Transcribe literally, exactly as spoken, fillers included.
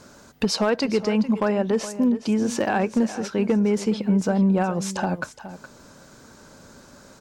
Bis heute gedenken Royalisten dieses Ereignisses regelmäßig an seinen Jahrestag.